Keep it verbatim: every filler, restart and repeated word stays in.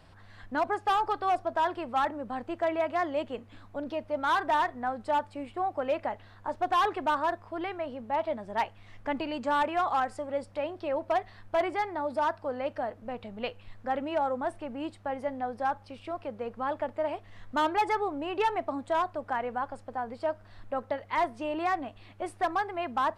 नवप्रस्ताओं को तो अस्पताल के वार्ड में भर्ती कर लिया गया, लेकिन उनके तीमारदार नवजात शिशुओं को लेकर अस्पताल के बाहर खुले में ही बैठे नजर आए। कंटीली झाड़ियों और सीवरेज टैंक के ऊपर परिजन नवजात को लेकर बैठे मिले। गर्मी और उमस के बीच परिजन नवजात शिशुओं की देखभाल करते रहे। मामला जब मीडिया में पहुंचा तो कार्यवाहक अस्पताल अधीक्षक डॉक्टर एस जेलिया ने इस संबंध में बात